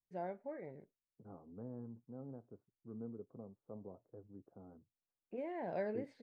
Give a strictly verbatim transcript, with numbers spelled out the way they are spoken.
are important. Oh man, now I'm gonna have to remember to put on sunblock every time. Yeah, or at It, least